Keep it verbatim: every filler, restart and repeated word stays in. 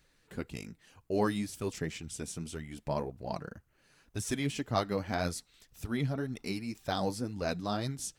cooking or use filtration systems or use bottled water. The city of Chicago has three hundred eighty thousand lead lines